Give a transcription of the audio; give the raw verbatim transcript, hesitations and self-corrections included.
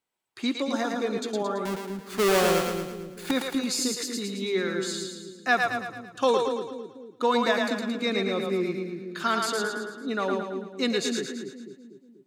People have been touring for fifty, sixty years, ever, total, going back to the beginning of the concert, you know, industry.